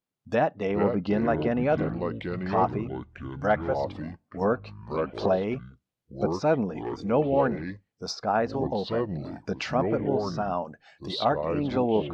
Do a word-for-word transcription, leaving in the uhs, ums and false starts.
That day will begin like any other. Coffee, breakfast, work, play. But suddenly, with no warning, the skies will open, the trumpet will sound, the archangel will